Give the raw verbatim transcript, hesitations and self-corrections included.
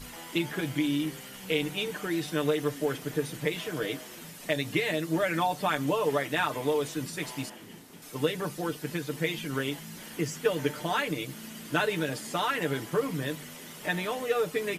It could be an increase in the labor force participation rate. And again, we're at an all-time low right now, the lowest since sixty. The labor force participation rate is still declining, not even a sign of improvement. And the only other thing they